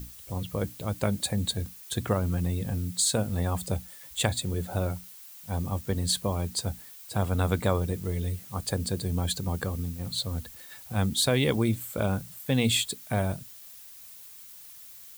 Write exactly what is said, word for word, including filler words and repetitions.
plants, but I, I don't tend to, to grow many. And certainly after chatting with her, um, I've been inspired to, to have another go at it, really. I tend to do most of my gardening outside. Um, so, yeah, we've uh, finished uh,